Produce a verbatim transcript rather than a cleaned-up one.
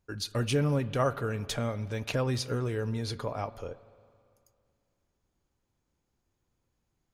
are generally darker in tone than Kelly's earlier musical output.